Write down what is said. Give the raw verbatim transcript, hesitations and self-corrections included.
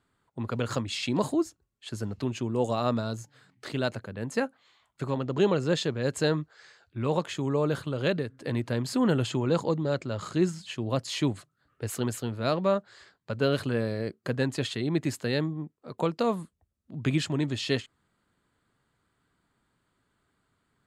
הוא מקבל חמישים אחוז, שזה נתון שהוא לא ראה מאז תחילת הקדנציה, וכבר מדברים על זה שבעצם לא רק שהוא לא הולך לרדת anytime soon, אלא שהוא הולך עוד מעט להכריז שהוא רץ שוב ב-עשרים עשרים וארבע, בדרך לקדנציה שאם היא תסתיים הכל טוב, בגיל שמונים ושש.